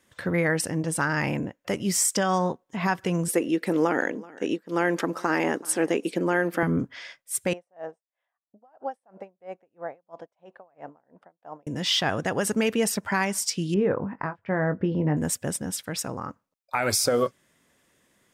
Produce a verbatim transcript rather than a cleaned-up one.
careers in design, that you still have things that you can learn, that you can learn from clients or that you can learn from spaces. What was something big that you were able to take away and learn from filming this show that was maybe a surprise to you after being in this business for so long? I was so